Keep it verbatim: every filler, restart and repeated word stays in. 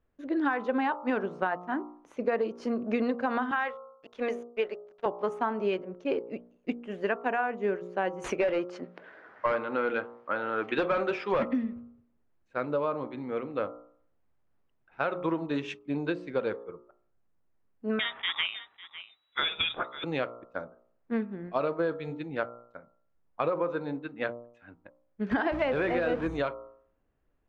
Düzgün harcama yapmıyoruz zaten. Sigara için günlük ama her ikimiz birlikte toplasan diyelim ki üç yüz lira para harcıyoruz sadece sigara için. Aynen öyle. Aynen öyle. Bir de bende şu var. Sende var mı bilmiyorum da. Her durum değişikliğinde sigara yapıyorum ben. Hı. Yak bir tane. Hı hı. Arabaya bindin, yak bir tane. Arabadan indin, yak bir tane. Evet, eve geldin, evet. Yak.